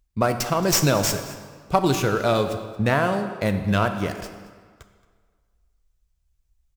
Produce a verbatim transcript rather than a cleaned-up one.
by Thomas Nelson, publisher of Now and Not Yet.